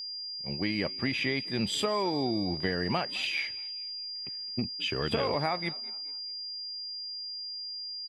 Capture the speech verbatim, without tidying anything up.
And we appreciate them so very much. Sure do. So how have you